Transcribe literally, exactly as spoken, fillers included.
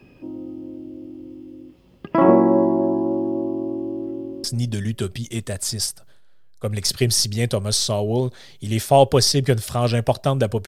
Ni de l'utopie étatiste. Comme l'exprime si bien Thomas Sowell, il est fort possible qu'une frange importante de la population